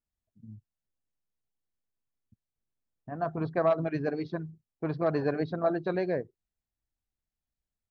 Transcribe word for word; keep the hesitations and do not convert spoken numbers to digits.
है ना। फिर उसके बाद में रिजर्वेशन, फिर उसके बाद रिजर्वेशन वाले चले गए।